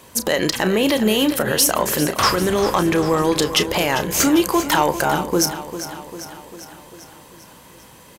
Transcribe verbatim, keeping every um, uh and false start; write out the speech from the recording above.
husband and made a name for herself in the criminal underworld of Japan. Fumiko Taoka was